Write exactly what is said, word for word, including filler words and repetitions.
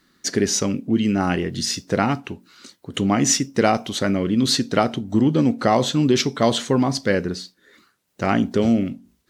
excreção urinária de citrato, quanto mais citrato sai na urina, o citrato gruda no cálcio e não deixa o cálcio formar as pedras. Tá? Então,